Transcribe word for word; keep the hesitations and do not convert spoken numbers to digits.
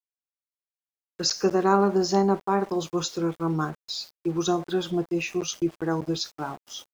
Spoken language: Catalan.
Es quedarà la desena part dels vostres ramats, i vosaltres mateixos li fareu d'esclaus.